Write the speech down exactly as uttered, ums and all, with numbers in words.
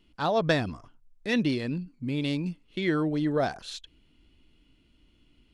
Alabama, Indian, meaning here we rest.